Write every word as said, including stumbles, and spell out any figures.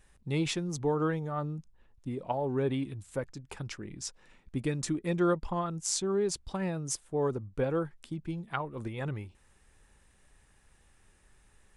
Nations bordering on the already infected countries begin to enter upon serious plans for the better keeping out of the enemy.